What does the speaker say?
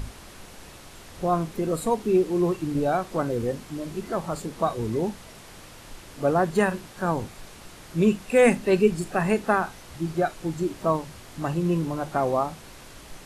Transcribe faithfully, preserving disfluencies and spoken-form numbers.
Huang filosofi uluh India kuan lewen mun ikau hasupa uluh belajar ikau mikeh tege jitaheta dijak puji ikau mahining mengetawa